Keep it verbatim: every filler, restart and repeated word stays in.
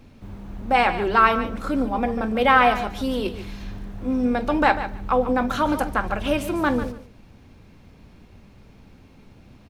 แบบหรือลายคือหนูว่ามันมันไม่ได้อะค่ะพี่มันต้องแบบเอานำเข้ามาจากต่างประเทศซึ่งมัน